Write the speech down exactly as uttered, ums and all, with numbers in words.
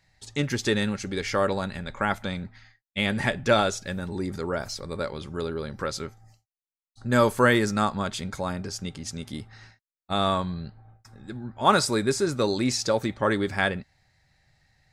interested in, which would be the Chardalyn and the crafting and that dust, and then leave the rest. So I thought that was really, really impressive. No, Frey is not much inclined to sneaky sneaky. Um, honestly, this is the least stealthy party we've had in